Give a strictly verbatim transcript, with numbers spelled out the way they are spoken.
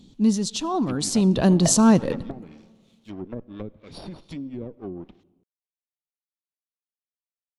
Missus Chalmers seemed undecided. You will not let a sixteen-year-old